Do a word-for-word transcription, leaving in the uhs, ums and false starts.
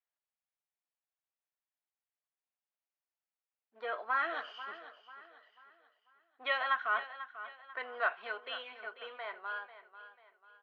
เยอะมาก เยอะนะคะ เป็นแบบ เฮลที เฮลที แมน มาก